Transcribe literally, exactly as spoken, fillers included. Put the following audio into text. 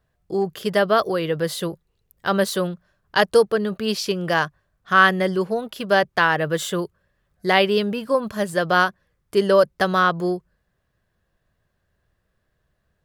ꯎꯈꯤꯗꯕ ꯑꯣꯏꯔꯕꯁꯨ ꯑꯃꯁꯨꯡ ꯑꯇꯣꯞꯄ ꯅꯨꯄꯤꯁꯤꯡꯒ ꯍꯥꯟꯅ ꯂꯨꯍꯣꯡꯈꯤꯕ ꯇꯥꯔꯕꯁꯨ ꯂꯥꯏꯔꯦꯝꯕꯤꯒꯨꯝ ꯐꯖꯕ ꯇꯤꯂꯣꯠꯇꯃꯥꯕꯨ